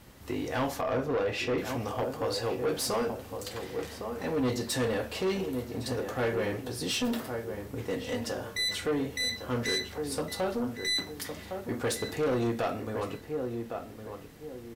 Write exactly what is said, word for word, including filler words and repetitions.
the alpha overlay sheet from the HotPOS Help website, and we need to turn our key into the program position. We then enter three hundred subtotal. We press the P L U button we want to P L U button we want to